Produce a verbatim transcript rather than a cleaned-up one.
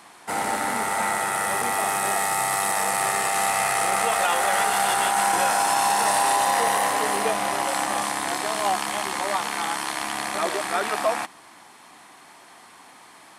เราหยุดเราหยุดตก